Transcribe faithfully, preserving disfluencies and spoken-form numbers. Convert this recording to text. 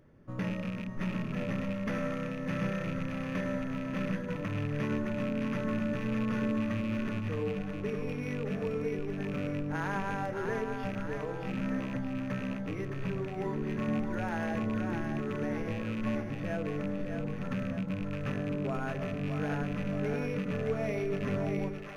Why you try to take away?